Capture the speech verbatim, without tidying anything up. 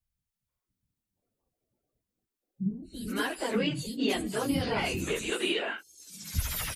Marta Ruiz y Antonio Ray. Mediodía.